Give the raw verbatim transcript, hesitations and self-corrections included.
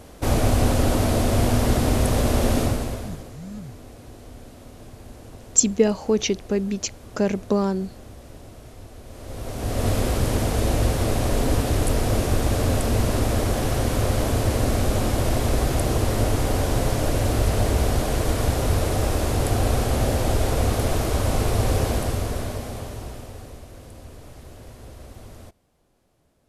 Тебя хочет побить Карбан.